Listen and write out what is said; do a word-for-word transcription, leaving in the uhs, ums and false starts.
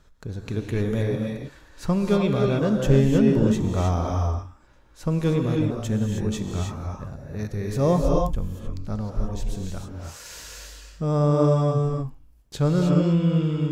그래서 기독교의 성경이 말하는 죄는 무엇인가, 성경이 말하는 죄는 무엇인가에 대해서 좀 나눠보고 싶습니다. 어, 저는